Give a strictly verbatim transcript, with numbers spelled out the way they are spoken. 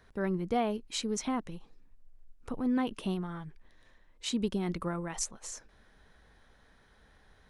During the day, she was happy. But when night came on, she began to grow restless.